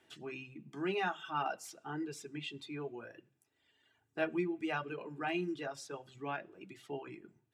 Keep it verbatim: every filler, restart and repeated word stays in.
we bring our hearts under submission to your word, that we will be able to arrange ourselves rightly before you,